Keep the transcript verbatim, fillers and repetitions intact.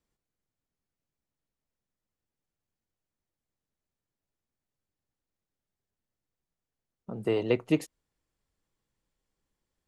De Electric.